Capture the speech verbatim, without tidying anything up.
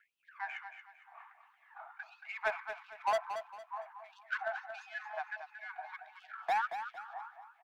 Even this